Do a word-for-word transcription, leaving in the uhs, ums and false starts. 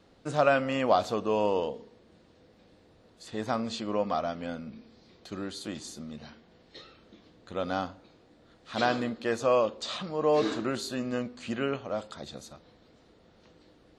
사람이 와서도 세상식으로 말하면 들을 수 있습니다. 그러나 하나님께서 참으로 들을 수 있는 귀를 허락하셔서